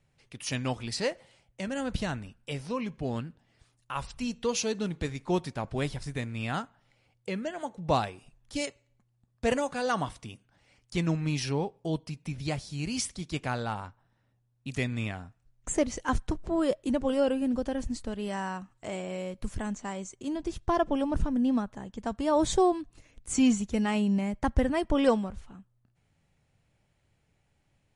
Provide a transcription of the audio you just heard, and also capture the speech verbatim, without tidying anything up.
και τους ενόχλησε, εμένα με πιάνει. Εδώ λοιπόν, αυτή η τόσο έντονη παιδικότητα που έχει αυτή η ταινία, εμένα με ακουμπάει και περνάω καλά με αυτήν. Και νομίζω ότι τη διαχειρίστηκε και καλά η ταινία. Ξέρεις, αυτό που είναι πολύ ωραίο γενικότερα στην ιστορία ε, του franchise είναι ότι έχει πάρα πολύ όμορφα μηνύματα και τα οποία όσο τσίζι και να είναι, τα περνάει πολύ όμορφα.